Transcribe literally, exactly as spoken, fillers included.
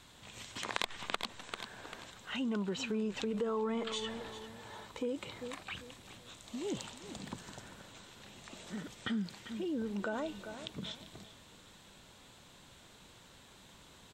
Hi, number three, Three Bell Ranch pig. Hey. Hey, little guy.